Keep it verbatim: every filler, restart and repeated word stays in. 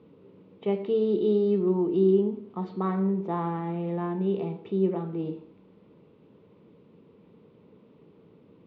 Jackie Yi Ru Ying Osman Zailani and P Ramlee